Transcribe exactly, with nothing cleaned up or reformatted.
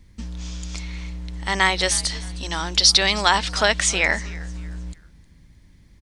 And I just, you know, I'm just doing left clicks here.